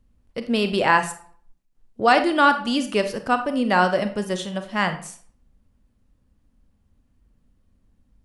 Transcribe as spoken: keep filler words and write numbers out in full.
It may be asked, why do not these gifts accompany now the imposition of hands?